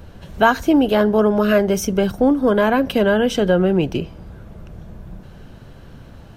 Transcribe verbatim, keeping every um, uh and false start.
وقتی میگن برو مهندسی بخون، هنرم کنارش ادامه میدی.